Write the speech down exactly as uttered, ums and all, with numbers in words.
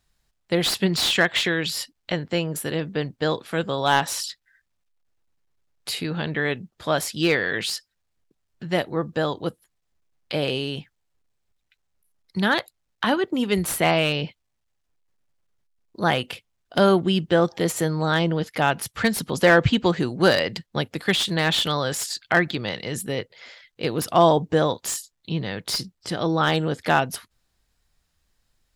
there's been structures and things that have been built for the last two hundred plus years that were built with a not, I wouldn't even say like, oh, we built this in line with God's principles. There are people who would, like the Christian nationalist argument is that it was all built, you know, to, to align with God's